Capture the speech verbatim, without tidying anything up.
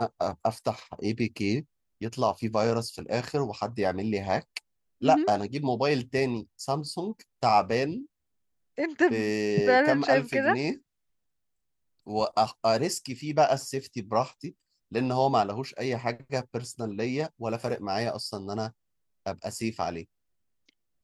أ- افتح اي بي كي يطلع فيه فيروس في الاخر وحد يعمل لي هاك. لا، مهم. انا اجيب موبايل تاني سامسونج تعبان انت فعلا بكام شايف الف كده؟ جنيه واريسكي فيه بقى السيفتي براحتي، لان هو ما لهوش اي حاجه بيرسونال ليا، ولا فارق معايا اصلا ان انا ابقى سيف عليه.